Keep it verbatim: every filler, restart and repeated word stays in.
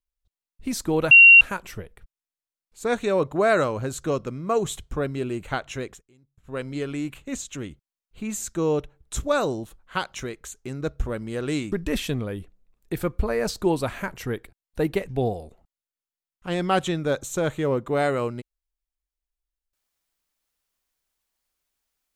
He scored a hat-trick. Sergio Aguero has scored the most Premier League hat-tricks in Premier League history. He's scored twelve hat-tricks in the Premier League. Traditionally, if a player scores a hat-trick, they get ball. I imagine that Sergio Aguero needs